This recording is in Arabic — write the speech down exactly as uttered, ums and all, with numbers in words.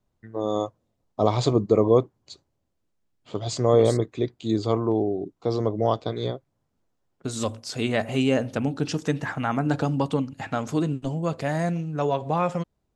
آه، على حسب الدرجات، فبحيث ان هو بص، يعمل كليك يظهر له كذا مجموعة تانية. بالظبط. هي هي انت ممكن شفت انت احنا عملنا كام بطن؟ احنا المفروض ان هو كان لو اربعة